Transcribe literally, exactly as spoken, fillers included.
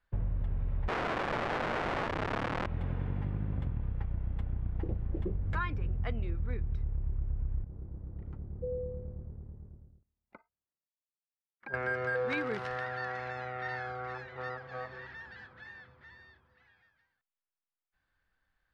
Finding a new route. Reroute.